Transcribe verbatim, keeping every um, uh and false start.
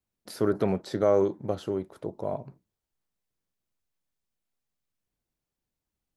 それとも違う場所行くとか。